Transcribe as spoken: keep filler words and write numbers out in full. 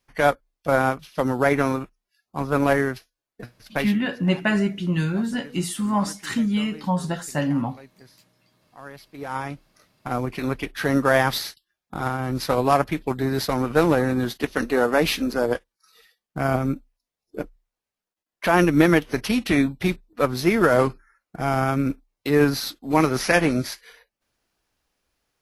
up uh, from a rate on the, on the ventilator. La pellicule n'est pas épineuse et souvent striée transversalement. R S B I, uh, we can look at trend graphs, uh, and so a lot of people do this on the ventilator, and there's different derivations of it. Um, trying to mimic the T-tube of zero um, is one of the settings.